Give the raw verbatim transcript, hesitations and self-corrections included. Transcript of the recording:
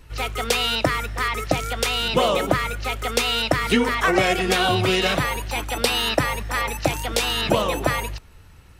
Check a man, potty potty check a man, with the potty check a man, potty, you potty, already know we the potty check a man, potty potty check a man, with the potty.